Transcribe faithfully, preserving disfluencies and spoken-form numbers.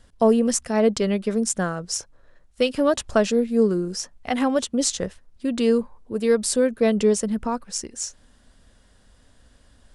Oh, you misguided dinner-giving snobs. Think how much pleasure you lose, and how much mischief you do with your absurd grandeurs and hypocrisies.